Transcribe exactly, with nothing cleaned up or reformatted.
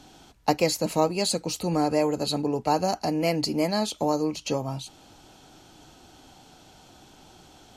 Aquesta fòbia s'acostuma a veure desenvolupada en nens i nenes o adults joves.